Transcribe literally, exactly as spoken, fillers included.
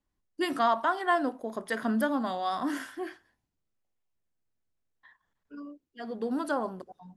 그러니까 빵이라 해놓고 갑자기 감자가 나와. 음, 야, 너 너무 잘한다.